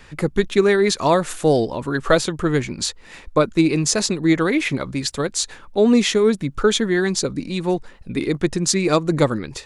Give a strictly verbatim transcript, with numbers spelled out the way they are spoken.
Capitularies are full of repressive provisions, but the incessant reiteration of these threats only shows the perseverance of the evil and the impotency of the government.